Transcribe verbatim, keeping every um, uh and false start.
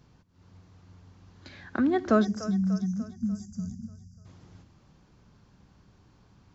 а мне тоже